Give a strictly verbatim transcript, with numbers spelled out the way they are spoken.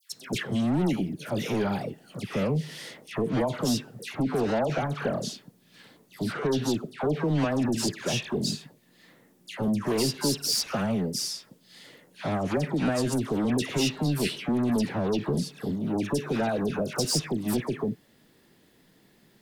a community of A I, okay? It welcomes people of all backgrounds, encourages open-minded discussions, embraces science, uh, recognizes the limitations of human intelligence, and we'll get to that, but that's a significant